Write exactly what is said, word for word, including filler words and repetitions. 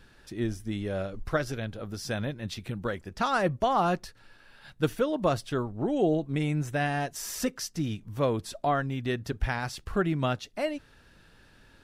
is the uh, president of the Senate, and she can break the tie, but the filibuster rule means that sixty votes are needed to pass pretty much any